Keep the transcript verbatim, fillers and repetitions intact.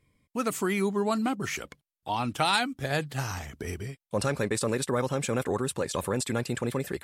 with a free Uber One membership. On time, pad thai, baby. On time claim based on latest arrival time shown after order is placed. Offer ends two nineteen twenty twenty-three.